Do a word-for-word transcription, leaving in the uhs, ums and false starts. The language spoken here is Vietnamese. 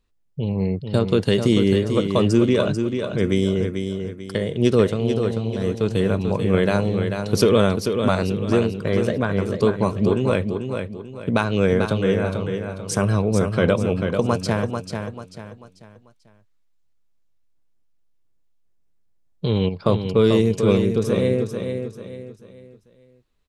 Ừ, Ừ, theo tôi thấy theo tôi thì thấy vẫn thì còn dư vẫn địa đấy. còn dư địa, Bởi vì bởi vì cái như tôi ở trong như tôi ở trong này tôi thấy là này tôi mọi thấy là người mọi người đang thực sự đang là thực sự là bàn riêng bàn cái dãy riêng bàn nhà cái của dãy tôi bàn nhà của khoảng tôi bốn người, khoảng bốn người, bốn người, ba người ở ba trong đấy người ở là trong đấy là sáng nào cũng phải sáng khởi nào cũng động phải bằng khởi một cốc động bằng một matcha. cốc matcha. Ừ, Ừ, không, không, tôi thường thì tôi tôi thường thì sẽ tôi sẽ